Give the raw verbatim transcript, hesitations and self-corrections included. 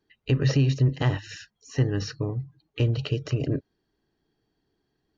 It received an F cinema score, indicating an